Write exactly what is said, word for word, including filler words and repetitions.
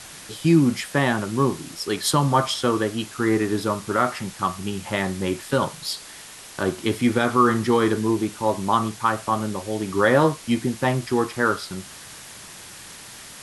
huge fan of movies, like so much so that he created his own production company, Handmade Films. Like, if you've ever enjoyed a movie called Monty Python and the Holy Grail, you can thank George Harrison.